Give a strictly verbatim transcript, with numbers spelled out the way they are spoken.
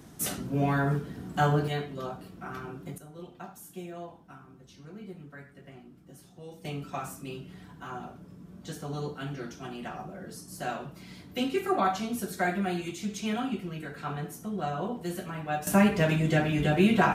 warm, elegant look. Um, it's a little upscale, um, but you really didn't break the bank. This whole thing cost me uh, just a little under twenty dollars. So thank you for watching. Subscribe to my YouTube channel. You can leave your comments below. Visit my website, w w w dot